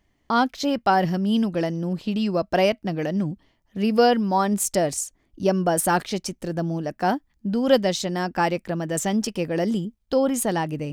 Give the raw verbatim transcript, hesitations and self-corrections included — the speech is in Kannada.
ಆಕ್ಷೇಪಾರ್ಹ ಮೀನುಗಳನ್ನು ಹಿಡಿಯುವ ಪ್ರಯತ್ನಗಳನ್ನು ರಿವರ್ ಮಾನ್ಸ್ಟರ್ಸ್ ಎಂಬ ಸಾಕ್ಷ್ಯಚಿತ್ರದ ಮೂಲಕ ದೂರದರ್ಶನ ಕಾರ್ಯಕ್ರಮದ ಸಂಚಿಕೆಗಳಲ್ಲಿ ತೋರಿಸಲಾಗಿದೆ.